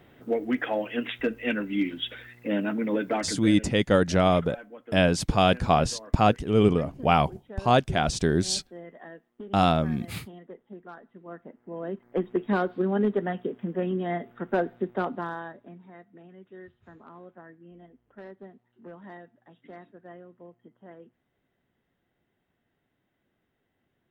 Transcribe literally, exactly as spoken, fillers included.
what we call instant interviews. And I'm going to let Doctor So we Bennett take our job as podcast, pod, wow, podcasters. Um, candidates who'd like to work at Floyd is because we wanted to make it convenient for folks to stop by and have managers from all of our units present. We'll have a staff available to take